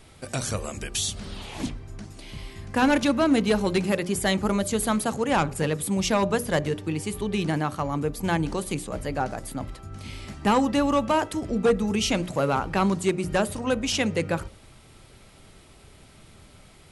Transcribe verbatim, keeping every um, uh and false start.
ახალ ამბებს. გამარჯობა, მედია ჰოლდინგ ჰერეთის საინფორმაციო სამსახური აგრძელებს მუშაობას რადიო თბილისის სტუდიიდან ახალ ამბებს ნანიკო სისვაძე გაგაცნობთ. დაუდევრობა თუ უბედური შემთხვევა, გამოძიების დასრულების შემდეგ